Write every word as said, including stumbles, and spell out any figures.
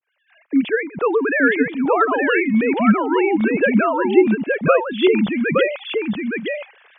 Featuring Luminary Luminary making a leap in technology, technology changing the game, changing the game.